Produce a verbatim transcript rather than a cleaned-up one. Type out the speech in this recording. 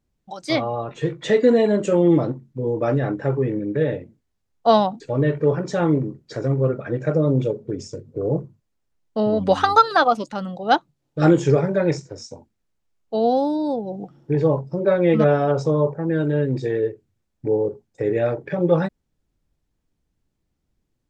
거지? 아, 최, 최근에는 좀, 안- 뭐, 많이 안 타고 있는데, 어, 전에 또 한참 자전거를 많이 타던 적도 있었고, 어, 뭐 음, 한강 나가서 타는 거야? 나는 주로 한강에서 탔어. 오, 그래서 한강에 나, 가서 타면은 이제, 뭐, 대략 편도 한,